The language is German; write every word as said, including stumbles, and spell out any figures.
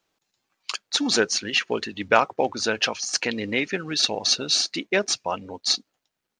Zusätzlich wollte die Bergbaugesellschaft Scandinavian Resources die Erzbahn nutzen.